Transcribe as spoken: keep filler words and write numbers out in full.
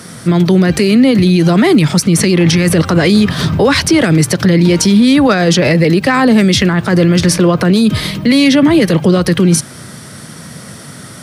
منظومة لضمان حسن سير الجهاز القضائي واحترام استقلاليته، وجاء ذلك على هامش انعقاد المجلس الوطني لجمعية القضاة التونسية